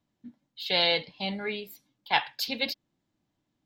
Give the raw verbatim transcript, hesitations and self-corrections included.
Shared Henry's captivity